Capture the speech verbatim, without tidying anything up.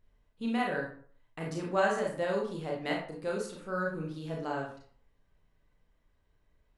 He met her, and it was as though he had met the ghost of her whom he had loved.